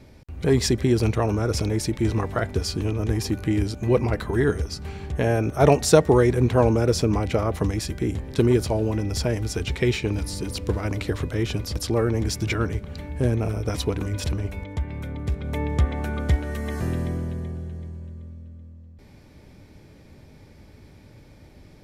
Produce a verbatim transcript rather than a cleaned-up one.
A C P is internal medicine. A C P is my practice. You know, A C P is what my career is. And I don't separate internal medicine, my job, from A C P. To me, it's all one and the same. It's education, it's, it's providing care for patients, it's learning, it's the journey. And uh, that's what it means to me.